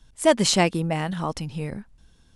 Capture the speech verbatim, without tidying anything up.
said the Shaggy Man, halting here.